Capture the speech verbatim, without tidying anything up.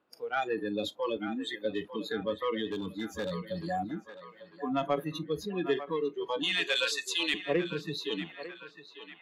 corale della Scuola di Musica del Conservatorio della Svizzera Italiana, con la partecipazione del coro giovanile della sezione pre-professionale.